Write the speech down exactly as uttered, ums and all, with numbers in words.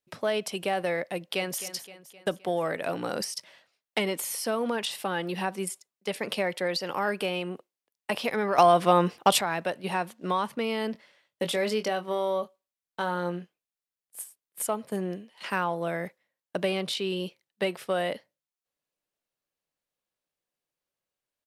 play together against the board almost. And it's so much fun. You have these different characters in our game. I can't remember all of them. I'll try, but you have Mothman, the Jersey Devil, um, something Howler, a Banshee, Bigfoot.